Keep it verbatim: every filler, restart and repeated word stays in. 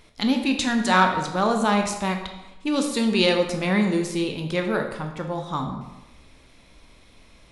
And if he turns out as well as I expect, he will soon be able to marry Lucy and give her a comfortable home.